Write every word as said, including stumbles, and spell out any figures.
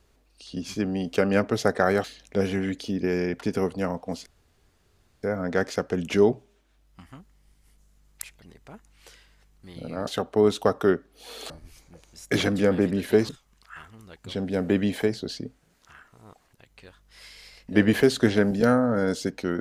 qui s'est mis, qui a mis un peu sa carrière. Là, j'ai vu qu'il est peut-être revenir en concert. Un gars qui s'appelle Joe. Mm-hmm. Je connais pas. Mais... Voilà, sur pause, quoique. Et j'aime bien Babyface. Ah, j'aime bien Babyface aussi. Ah, d'accord. Babyface, ce que j'aime bien, euh, c'est que